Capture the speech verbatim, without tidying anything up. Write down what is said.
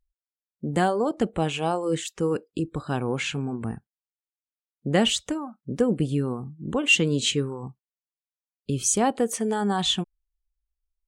Дало-то, пожалуй, что и по-хорошему бы. Да что, да убью, больше ничего. И вся-то цена нашим